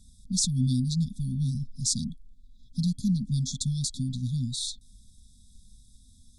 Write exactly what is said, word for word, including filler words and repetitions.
Mister O'Neill was not very well, I said. Had your tenant ventured to ask you into the house?